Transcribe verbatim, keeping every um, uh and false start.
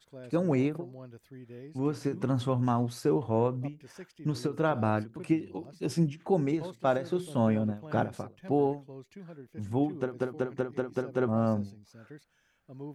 que é um erro você transformar o seu hobby no seu trabalho. Porque, assim, de começo parece o sonho, né? O cara fala, pô, vou... Tra, tra, tra, tra, tra, tra, tra, tra,